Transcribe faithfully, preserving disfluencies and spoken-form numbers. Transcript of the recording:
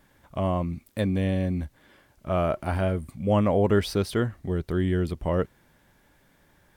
Um, and then uh, I have one older sister. We're three years apart.